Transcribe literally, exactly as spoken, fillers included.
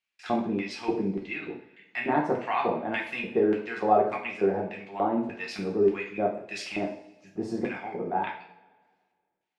company is hoping to do. And that's a problem. And I think there, there's a lot of companies that have been blind to this and are really waking up that this can't, this is going to hold them back.